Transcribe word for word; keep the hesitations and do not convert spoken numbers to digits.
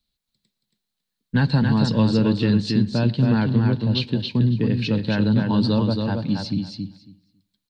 نه تنها از آزار جنسی، بلکه مردم را تشویق کنیم به افشا کردن آزار و تبعیضی.